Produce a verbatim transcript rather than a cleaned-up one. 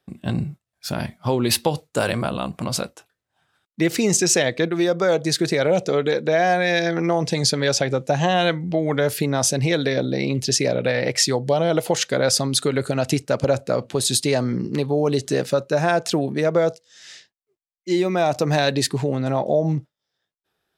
en så här holy spot däremellan på något sätt. Det finns det säkert och vi har börjat diskutera detta och det, det är någonting som vi har sagt att det här borde finnas en hel del intresserade exjobbare eller forskare som skulle kunna titta på detta på systemnivå lite, för att det här tror vi har börjat, i och med att de här diskussionerna om